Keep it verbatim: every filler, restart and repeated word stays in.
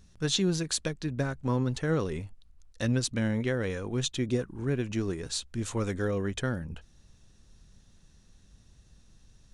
but she was expected back momentarily, and Miss Berengaria wished to get rid of Julius before the girl returned.